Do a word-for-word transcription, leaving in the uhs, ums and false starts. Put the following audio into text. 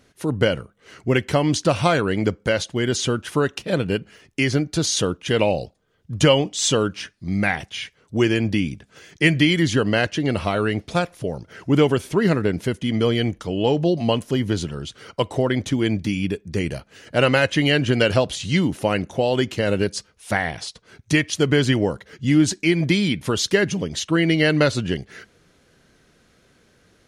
for better. When it comes to hiring, the best way to search for a candidate isn't to search at all. Don't search, match with Indeed. Indeed is your matching and hiring platform with over three hundred fifty million global monthly visitors, according to Indeed data, and a matching engine that helps you find quality candidates fast. Ditch the busy work. Use Indeed for scheduling, screening, and messaging.